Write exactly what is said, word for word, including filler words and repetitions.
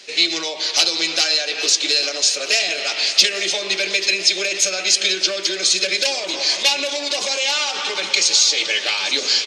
Servivano ad aumentare le aree boschive della nostra terra, c'erano i fondi per mettere in sicurezza dal rischio idrogeologico i nostri territori, ma hanno voluto fare altro perché se sei precario